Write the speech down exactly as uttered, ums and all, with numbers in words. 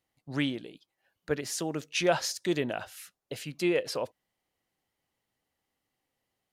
really, but it's sort of just good enough. If you do it sort of